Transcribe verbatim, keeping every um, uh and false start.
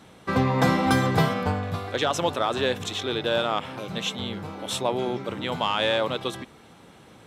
Takže já jsem moc rád, že přišli lidé na dnešní oslavu prvního máje. Ono je to